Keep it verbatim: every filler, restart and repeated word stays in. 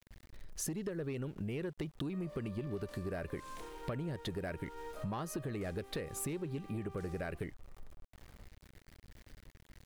சிறிதளவேனும் நேரத்தை தூய்மை பணியில் ஒதுக்குகிறார்கள், பணியாற்றுகிறார்கள், மாசுகளை அகற்ற சேவையில் ஈடுபடுகிறார்கள்.